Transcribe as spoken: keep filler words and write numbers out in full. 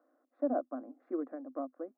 "Shut up, Bunny," she returned abruptly.